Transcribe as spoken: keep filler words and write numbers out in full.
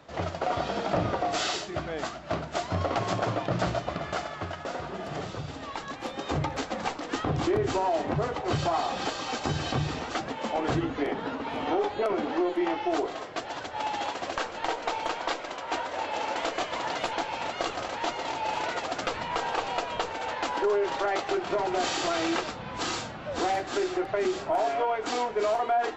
Dead ball, personal foul on the defense. No penalties will be enforced. Julian Franklin's on that plane. Grabs in the face. Also includes an automatic